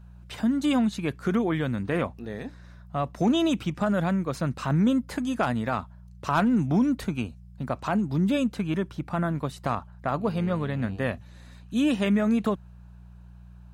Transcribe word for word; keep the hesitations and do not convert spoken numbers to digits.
편지 형식의 글을 올렸는데요. 네. 아, 본인이 비판을 한 것은 반민특위가 아니라 반문특위, 그러니까 반문재인 특위를 비판한 것이다라고 해명을 했는데 이 해명이 더